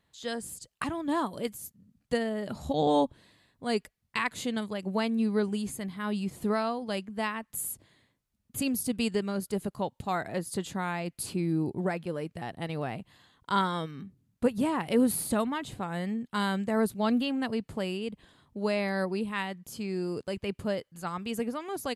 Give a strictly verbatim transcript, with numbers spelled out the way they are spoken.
just, I don't know. It's the whole, like, action of, like, when you release and how you throw. Like, that's seems to be the most difficult part, is to try to regulate that anyway. Um, but, yeah, it was so much fun. Um, there was one game that we played where we had to, like, they put zombies, like, it's almost like